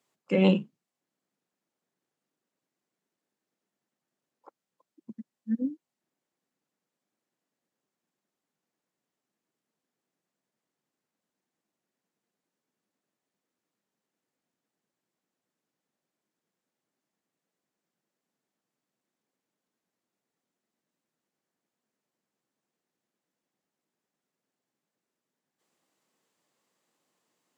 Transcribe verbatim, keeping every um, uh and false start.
Okey. Ujú.